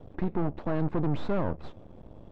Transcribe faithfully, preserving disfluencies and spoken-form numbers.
People plan for themselves.